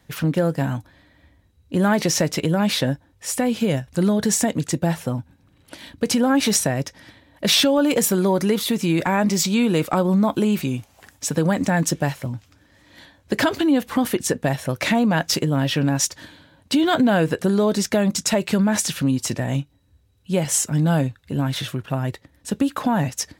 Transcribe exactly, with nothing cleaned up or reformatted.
from Gilgal. Elijah said to Elisha, "Stay here, the Lord has sent me to Bethel." But Elisha said, "As surely as the Lord lives with you and as you live, I will not leave you." So they went down to Bethel. The company of prophets at Bethel came out to Elijah and asked, "Do you not know that the Lord is going to take your master from you today?" "Yes, I know," Elisha replied. "So be quiet